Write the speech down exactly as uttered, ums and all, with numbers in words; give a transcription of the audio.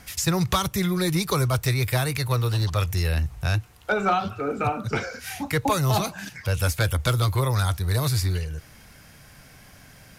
se non parti il lunedì con le batterie cariche quando devi partire, eh? Esatto, esatto. Che poi non so. Aspetta, aspetta, perdo ancora un attimo, vediamo se si vede.